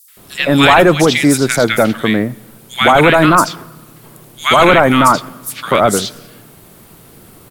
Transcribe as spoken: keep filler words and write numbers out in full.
In light of what Jesus has done for me, why would I not? Why would I not for others?